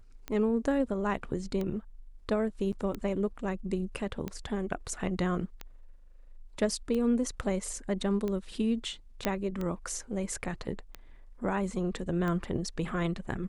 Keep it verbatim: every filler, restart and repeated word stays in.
and although the light was dim, Dorothy thought they looked like big kettles turned upside down. Just beyond this place, a jumble of huge, jagged rocks lay scattered, rising to the mountains behind them.